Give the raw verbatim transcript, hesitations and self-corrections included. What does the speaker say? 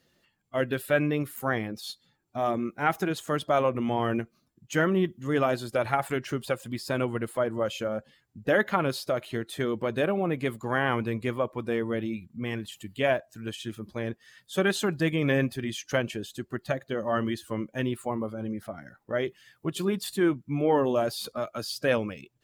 are defending France. Um, after this first Battle of the Marne, Germany realizes that half of their troops have to be sent over to fight Russia. They're kind of stuck here too, but they don't want to give ground and give up what they already managed to get through the Schlieffen Plan. So they start digging into these trenches to protect their armies from any form of enemy fire, right? Which leads to more or less a, a stalemate.